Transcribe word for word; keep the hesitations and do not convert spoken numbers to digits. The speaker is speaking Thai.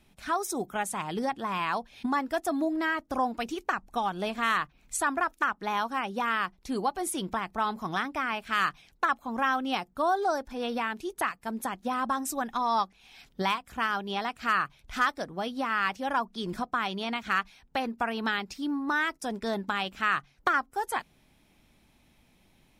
เข้าสู่กระแสเลือดแล้วมันก็จะมุ่งหน้าตรงไปที่ตับก่อนเลยค่ะสำหรับตับแล้วค่ะยาถือว่าเป็นสิ่งแปลกปลอมของร่างกายค่ะตับของเราเนี่ยก็เลยพยายามที่จะกำจัดยาบางส่วนออกและคราวนี้แหละค่ะถ้าเกิดว่ายาที่เรากินเข้าไปเนี่ยนะคะเป็นปริมาณที่มากจนเกินไปค่ะตับก็จะ